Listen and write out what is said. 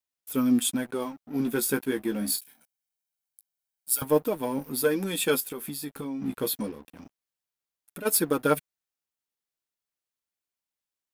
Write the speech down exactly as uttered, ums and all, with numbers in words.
Astronomicznego Uniwersytetu Jagiellońskiego. Zawodowo zajmuje się astrofizyką i kosmologią. W pracy badawczej